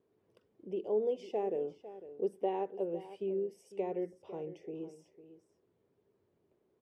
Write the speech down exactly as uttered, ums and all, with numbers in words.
The only shadow was that of a few scattered pine trees.